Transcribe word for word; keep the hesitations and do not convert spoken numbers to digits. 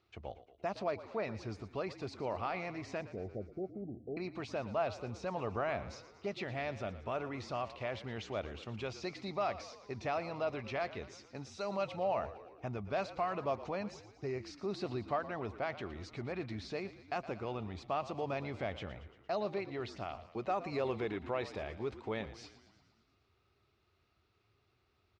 That's why Quince is the place to score high-end essentials at fifty to eighty percent less than similar brands. Get your hands on buttery soft cashmere sweaters from just sixty bucks, Italian leather jackets, and so much more. And the best part about Quince, they exclusively partner with factories committed to safe, ethical, and responsible manufacturing. Elevate your style without the elevated price tag with Quince.